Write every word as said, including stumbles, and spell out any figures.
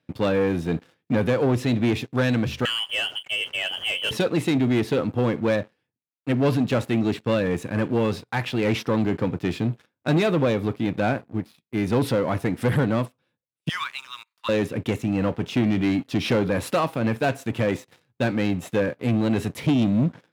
players, and you know there always seemed to be a random Australian. There certainly seemed to be a certain point where it wasn't just English players, and it was actually a stronger competition. And the other way of looking at that, which is also, I think, fair enough, fewer England players are getting an opportunity to show their stuff, and if that's the case, that means that England as a team